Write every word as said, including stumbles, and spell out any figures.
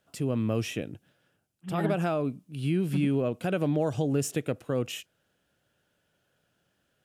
to emotion. Talk yeah. about how you view a kind of a more holistic approach.